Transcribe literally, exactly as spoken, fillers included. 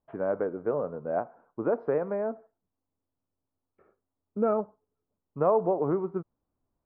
I bet the villain in that. Was that Sandman? No. No? What? Who was the